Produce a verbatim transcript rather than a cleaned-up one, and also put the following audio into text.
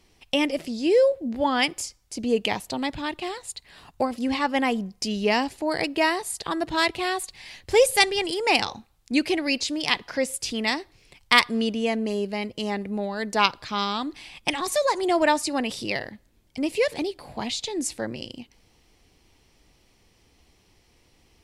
And if you want to be a guest on my podcast, or if you have an idea for a guest on the podcast, please send me an email. You can reach me at Christina at media maven and more dot com, and also let me know what else you want to hear. And if you have any questions for me,